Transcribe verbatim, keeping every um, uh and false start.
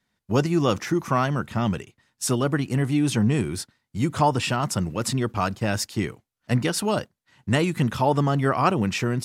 Whether you love true crime or comedy, celebrity interviews or news, you call the shots on what's in your podcast queue. And guess what? Now you can call them on your auto insurance